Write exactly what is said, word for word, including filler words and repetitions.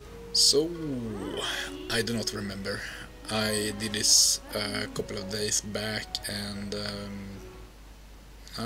So, I do not remember. I did this a couple of days back and um,